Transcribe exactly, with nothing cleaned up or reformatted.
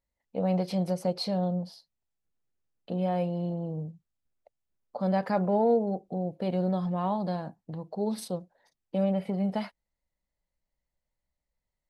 Eu ainda tinha dezessete anos. E aí, quando acabou o, o período normal da, do curso, eu ainda fiz o intercâmbio.